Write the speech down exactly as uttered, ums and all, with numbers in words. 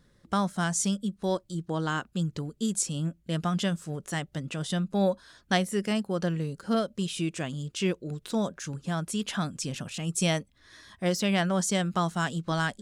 爆发新一波伊波拉病毒疫情，联邦政府在本周宣布，来自该国的旅客必须转移至五座主要机场接受筛检。而虽然洛县爆发伊波拉